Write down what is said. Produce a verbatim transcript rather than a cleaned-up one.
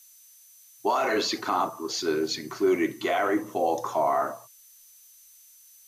Waters' accomplices included Gary Paul Carr,